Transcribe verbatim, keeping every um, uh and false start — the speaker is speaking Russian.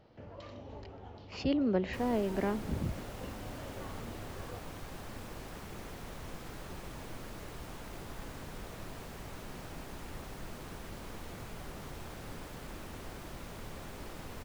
фильм большая игра